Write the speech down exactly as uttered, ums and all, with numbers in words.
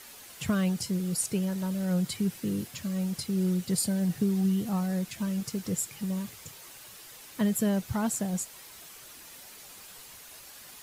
trying to stand on our own two feet, trying to discern who we are, trying to disconnect. And it's a process.